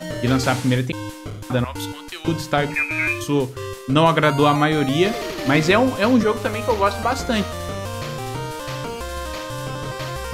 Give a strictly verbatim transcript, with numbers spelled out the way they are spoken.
de lançar a primeira temporada, novos conteúdos, tá? Isso não agradou a maioria, mas é um, é um jogo também que eu gosto bastante.